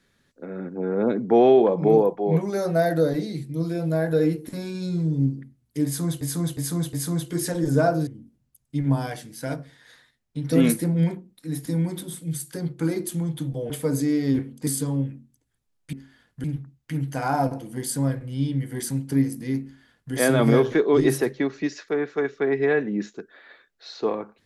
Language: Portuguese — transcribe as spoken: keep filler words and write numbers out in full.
Aham. Boa, boa, No, boa. no Leonardo aí, no Leonardo aí tem. Eles são, eles são, eles são, eles são especializados em imagem, sabe? Então eles têm Sim. muito, eles têm muitos uns templates muito bons de fazer versão pin- pintado, versão anime, versão três D, É, versão não, meu, fe- o- esse realista. aqui eu fiz foi, foi, foi realista. Só.